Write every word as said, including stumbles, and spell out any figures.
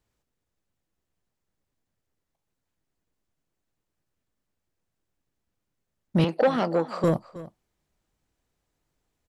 没挂过科。